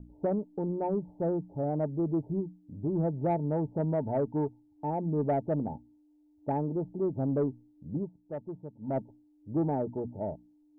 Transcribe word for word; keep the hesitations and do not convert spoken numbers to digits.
सन् उन्नाइस सय छयानब्बेदेखि दुई हजार नौसम्म भएको आम निर्वाचनमा कांग्रेसले झण्डै बीस प्रतिशत मत गुमाएको छ।